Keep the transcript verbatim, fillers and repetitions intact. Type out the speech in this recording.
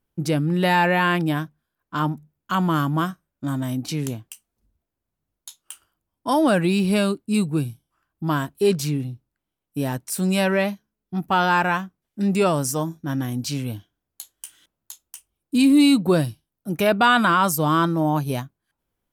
njem nlegharị anya ama ama na Naịjirịa. O nwere ihe igwe ma ejiri ya tụnyere mpaghara ndị ọzọ na Naịjirịa. Ihu igwe nke ebe a na-azụ anụ ọhịa